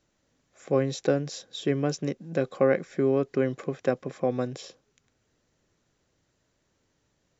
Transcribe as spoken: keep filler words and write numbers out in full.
for instance swimmers need the correct fuel to improve their performance